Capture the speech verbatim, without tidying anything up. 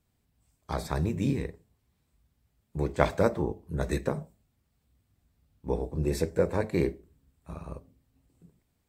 आसानी दी है, वो चाहता तो न देता। वो हुक्म दे सकता था कि